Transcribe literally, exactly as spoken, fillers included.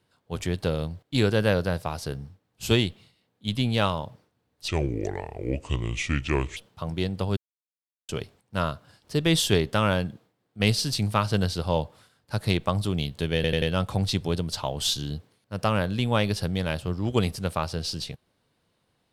我觉得一而再再而再发生，所以一定要像我啦，我可能睡觉旁边都会水，那这杯水当然没事情发生的时候，它可以帮助你对不对？让空气不会这么潮湿。那当然，另外一个层面来说，如果你真的发生事情，